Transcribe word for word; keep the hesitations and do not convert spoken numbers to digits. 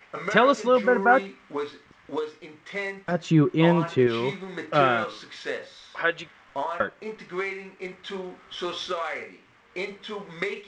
American Tell us a little bit about was was intent got you into on achieving material uh, success. How'd you start? On integrating into society, into making